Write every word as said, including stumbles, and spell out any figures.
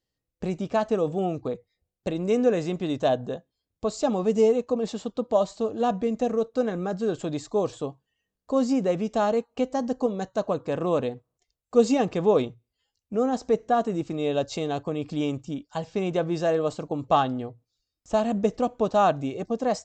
Praticatelo ovunque. Prendendo l'esempio di Ted, possiamo vedere come il suo sottoposto l'abbia interrotto nel mezzo del suo discorso, così da evitare che Ted commetta qualche errore. Così anche voi. Non aspettate di finire la cena con i clienti al fine di avvisare il vostro compagno. Sarebbe troppo tardi e potreste